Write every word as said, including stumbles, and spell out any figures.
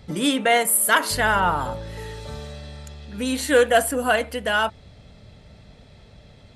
Liebe Sascha, wie schön, dass du heute da bist.